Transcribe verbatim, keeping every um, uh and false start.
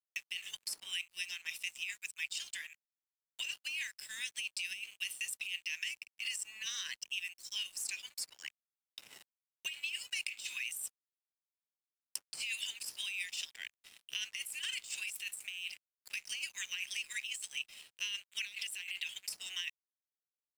I've been homeschooling going on my fifth year with my children. What we are currently doing with this pandemic, it is not even close to homeschooling. When you make a choice to homeschool your children, um, it's not a choice that's made quickly or lightly or easily. Um, when I decided to homeschool my